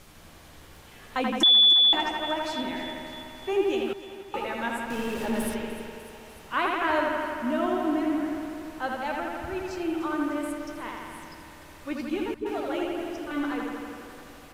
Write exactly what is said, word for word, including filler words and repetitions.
I got a collection there, thinking there must be a mistake. I have no memory of ever preaching on this text, which given the length of time I